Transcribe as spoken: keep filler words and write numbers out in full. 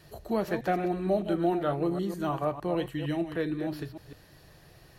Pourquoi cet amendement demande la remise d'un rapport étudiant pleinement ces